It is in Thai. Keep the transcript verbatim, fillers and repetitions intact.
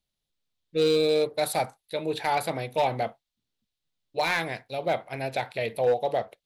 คือกษัตริย์กัมพูชาสมัยก่อนแบบว่างอ่ะแล้วแบบอาณาจักรใหญ่โตก็แบบ